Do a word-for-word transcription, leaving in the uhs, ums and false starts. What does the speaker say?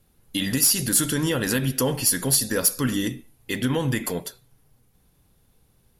Il décide de soutenir les habitants qui se considèrent spoliés et demande des comptes.